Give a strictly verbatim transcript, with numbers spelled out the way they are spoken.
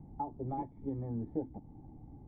out the nitrogen in the system.